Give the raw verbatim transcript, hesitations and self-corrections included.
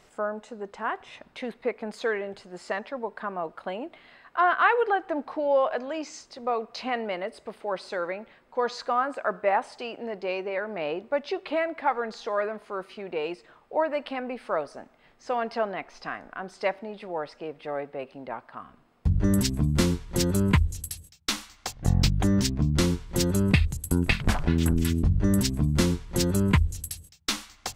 firm to the touch. Toothpick inserted into the center will come out clean. Uh, I would let them cool at least about ten minutes before serving. Of course, scones are best eaten the day they are made, but you can cover and store them for a few days, or they can be frozen. So until next time, I'm Stephanie Jaworski of joy of baking dot com.